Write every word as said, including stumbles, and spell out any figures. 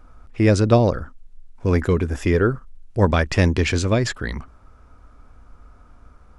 He has a dollar. Will he go to the theater or buy ten dishes of ice cream?